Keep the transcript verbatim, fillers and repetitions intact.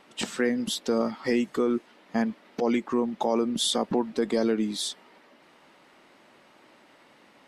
which frames the Heikel and polychrome columns support the galleries.